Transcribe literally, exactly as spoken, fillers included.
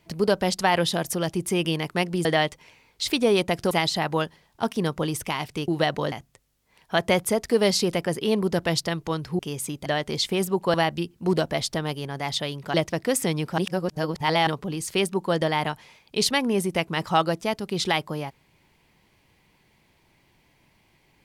Budapest városarculati cégének megbízdalt, s figyeljétek továbbulásából a Kinopolis Kft. Weboldalt. Ha tetszett, kövessétek az én budapesten pont hu készített és Facebookon további Budapeste megénadásainkkal, illetve köszönjük, ha iratkoztatok le a Kinopolis Facebook oldalára, és megnézitek, meghallgatjátok és lájkoljátok.